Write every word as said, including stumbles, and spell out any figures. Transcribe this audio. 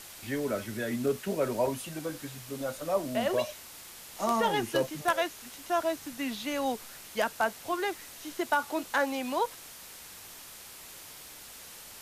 Géo, là, je vais à une autre tour, elle aura aussi le level que j'ai donné à Sana ou eh pas oui. Si, ah, ça reste, ça... si, ça reste, si ça reste des Géos, il n'y a pas de problème. Si c'est par contre un Nemo,